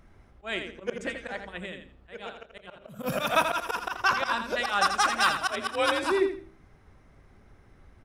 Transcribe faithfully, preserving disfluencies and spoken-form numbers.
Wait, let me take back my hint. Hang on, hang on. hang on, hang on, just hang on. Wait, what is he?